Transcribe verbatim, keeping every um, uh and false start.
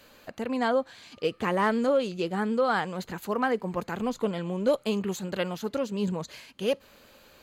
ha terminado eh, calando y llegando a nuestra forma de comportarnos con el mundo e incluso entre nosotros mismos, que